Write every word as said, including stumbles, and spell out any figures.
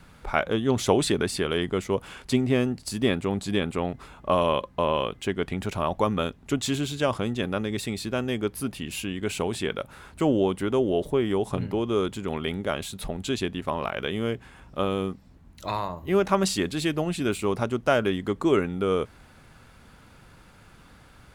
排呃用手写的写了一个说今天几点钟几点钟呃呃这个停车场要关门，就其实是这样很简单的一个信息，但那个字体是一个手写的。就我觉得我会有很多的这种灵感是从这些地方来的，因为呃啊，因为他们写这些东西的时候，他就带了一个个人的。